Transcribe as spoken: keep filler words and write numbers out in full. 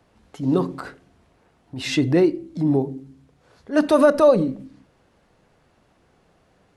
תינוק משדי אמו לטובתו היא.